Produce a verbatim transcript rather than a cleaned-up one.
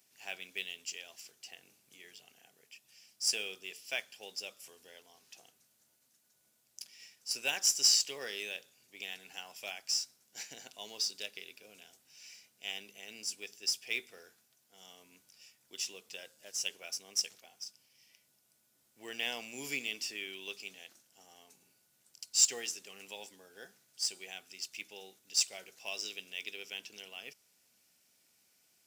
having been in jail for ten years on average. So the effect holds up for a very long time. So that's the story that began in Halifax almost a decade ago now, and ends with this paper um, which looked at, at psychopaths and non-psychopaths. We're now moving into looking at um, stories that don't involve murder. So we have these people described a positive and negative event in their life.